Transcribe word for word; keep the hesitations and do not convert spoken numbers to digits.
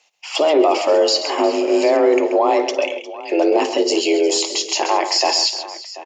Flame buffers have varied widely in the methods used to access